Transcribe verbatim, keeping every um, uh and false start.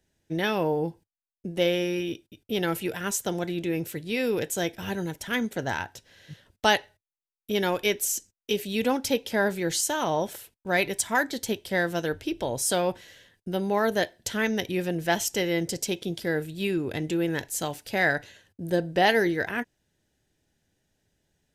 No, they, you know, if you ask them, what are you doing for you? It's like, oh, I don't have time for that. But, you know, it's, if you don't take care of yourself, right, it's hard to take care of other people. So the more that time that you've invested into taking care of you and doing that self-care, the better you're actually